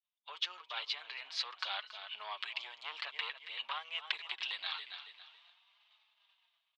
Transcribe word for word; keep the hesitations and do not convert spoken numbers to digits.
ᱚᱡᱚᱨ ᱵᱟᱭᱡᱟᱱ ᱨᱮᱱ ᱥᱚᱨᱠᱟᱨ ᱱᱚᱣᱟ ᱵᱷᱤᱰᱤᱭᱳ ᱧᱮᱞ ᱠᱟᱛᱮ ᱵᱟᱝ ᱮ ᱛᱤᱨᱯᱤᱛ ᱞᱮᱱᱟ।